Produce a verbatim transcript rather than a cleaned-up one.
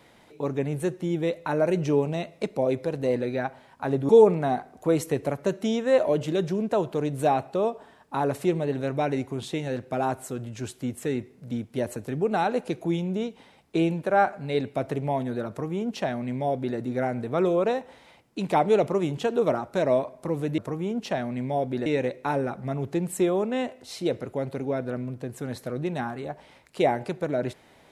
organizzative alla Regione e poi per delega alle due. Con queste trattative oggi la Giunta ha autorizzato alla firma del verbale di consegna del Palazzo di Giustizia di, di Piazza Tribunale, che quindi entra nel patrimonio della provincia, è un immobile di grande valore. In cambio la provincia dovrà però provvedere. La provincia è un immobile alla manutenzione, sia per quanto riguarda la manutenzione straordinaria che anche per la riscossione.